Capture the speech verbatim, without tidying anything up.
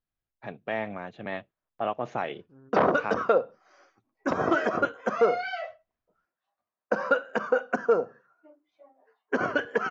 แผ่นแป้งมาใช่ไหมแล้วเราก็ใส่ทาง